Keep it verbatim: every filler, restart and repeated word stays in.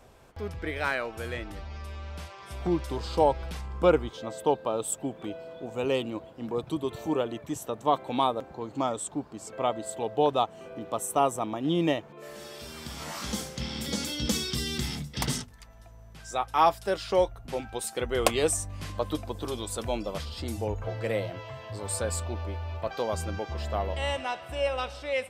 Tudi prihajajo v Velenje. Kultur Šok prvič nastopajo skupaj v Velenju in bojo tudi odfurali tista dva komada, ko jih imajo skupaj, se pravi Sloboda in pa Staza manjine. Za Aftershock bom poskrbel jaz, pa tudi potrudil se bom, da vas čim bolj ogrejem za vse skupaj, pa to vas ne bo koštalo ena cela šest